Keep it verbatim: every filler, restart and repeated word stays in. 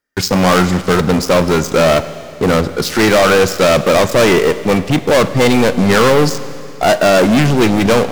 Some artists refer to themselves as, uh, you know, a street artist, uh, but I'll tell you, it, when people are painting murals, uh, uh, usually we don't